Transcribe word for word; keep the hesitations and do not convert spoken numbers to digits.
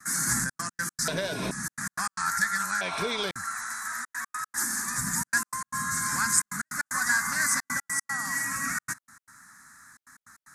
Ahead. Ah, taken away. Uh, cleanly. Wants to make up for that miss and go.